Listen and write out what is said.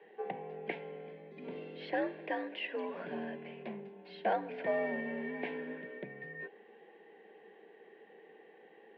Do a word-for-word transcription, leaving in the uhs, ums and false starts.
想当初和平相逢。